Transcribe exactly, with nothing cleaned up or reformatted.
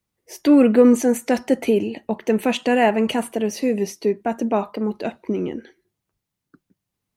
Storgumsen stötte till, och den första räven kastades huvudstupa tillbaka mot öppningen.